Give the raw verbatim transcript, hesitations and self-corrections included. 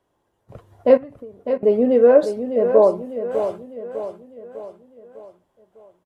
Everything, the universe, the universe, evolves.